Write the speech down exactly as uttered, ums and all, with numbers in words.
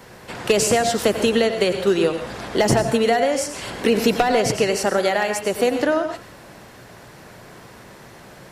que sea susceptible de estudio. Las actividades principales que desarrollará este centro